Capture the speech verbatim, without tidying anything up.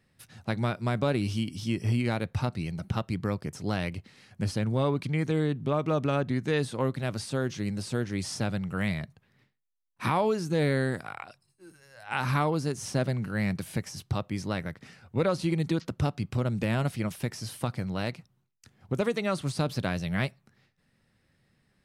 Like my, my buddy, he, he he got a puppy and the puppy broke its leg. And they're saying, well, we can either blah, blah, blah, do this, or we can have a surgery, and the surgery's seven grand. How is there, uh, how is it seven grand to fix his puppy's leg? Like, what else are you going to do with the puppy? Put him down if you don't fix his fucking leg? With everything else, we're subsidizing, right?